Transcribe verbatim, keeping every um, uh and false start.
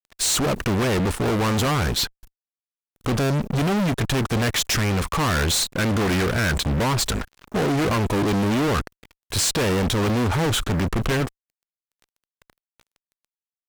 swept away before one's eyes. But then, you know, you could take the next train of cars and go to your aunt in Boston, or your uncle in New York, to stay until a new house could be prepared.